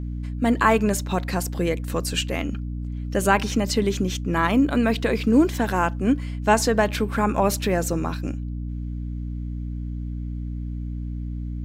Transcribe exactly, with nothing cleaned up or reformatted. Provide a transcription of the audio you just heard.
mein eigenes Podcast-Projekt vorzustellen. Da sage ich natürlich nicht nein und möchte euch nun verraten, was wir bei True Crime Austria so machen.